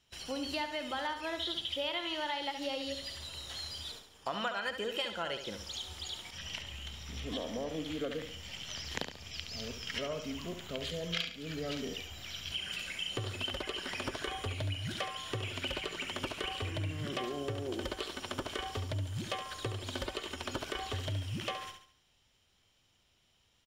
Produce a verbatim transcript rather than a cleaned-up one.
පුංචි අපේ බලාපොරොත්තු තේරම ඉවරයිලා කියයි. අම්මා නන තෙල් කෑන් කාරයක් කෙනා. එහෙම අමාරු විදිහට රාව තිබ්බොත් කවුද යන්නේ යන්නේ.